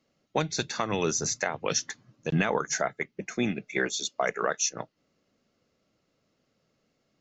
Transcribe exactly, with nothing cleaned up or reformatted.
Once a tunnel is established, the network traffic between the piers is bidirectional.